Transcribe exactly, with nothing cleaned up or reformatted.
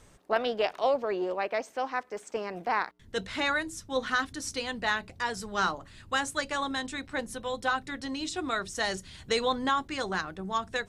let me get over you. Like, I still have to stand back. The parents will have to stand back as well. Westlake Elementary Principal Doctor Denisha Murph says they will not be allowed to walk their